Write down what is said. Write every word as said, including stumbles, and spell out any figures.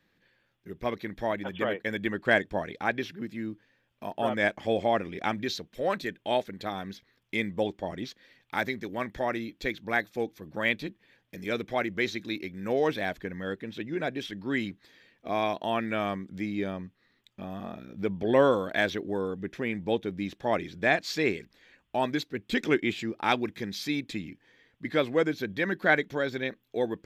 the Republican Party and the, right. Demo- and the Democratic Party. I disagree with you uh, on right. that wholeheartedly. I'm disappointed oftentimes in both parties. I think that one party takes black folk for granted and the other party basically ignores African Americans. So you and I disagree uh, on um, the um, uh, the blur, as it were, between both of these parties. That said, on this particular issue, I would concede to you, because whether it's a Democratic president or